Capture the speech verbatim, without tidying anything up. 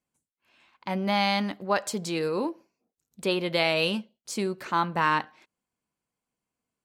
And then what to do day to day to combat